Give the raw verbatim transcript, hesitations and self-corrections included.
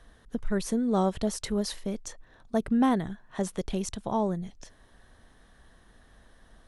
The person loved as to us fit, like manna has the taste of all in it.